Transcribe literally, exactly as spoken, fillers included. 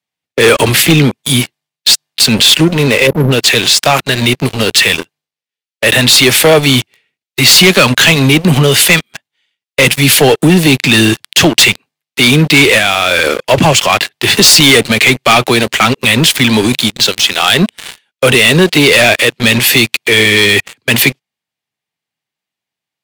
øh, om film i sådan slutningen af attenhundredetallet, starten af nittenhundredetallet. At han siger, før vi, det er cirka omkring nitten hundrede og fem, at vi får udviklet to ting. Det ene, det er øh, ophavsret. Det vil sige, at man kan ikke bare gå ind og planke en andens film og udgive den som sin egen. Og det andet, det er, at man fik, øh, man fik